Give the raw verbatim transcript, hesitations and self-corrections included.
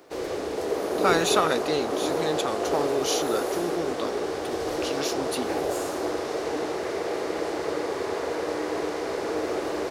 他还是上海电影制片厂创作室的中共党组织书记。